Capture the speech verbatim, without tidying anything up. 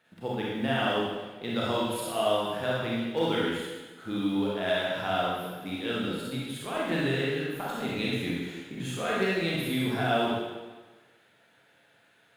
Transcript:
public now in the hopes of helping others who uh, have the illness. He described in a fascinating interview, he described in the interview how